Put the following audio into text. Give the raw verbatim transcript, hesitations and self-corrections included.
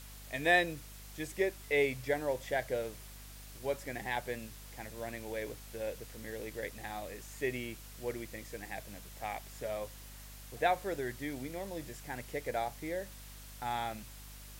And then just get a general check of what's going to happen, kind of running away with the, the Premier League right now is City. What do we think is going to happen at the top? So without further ado, we normally just kind of kick it off here. Um,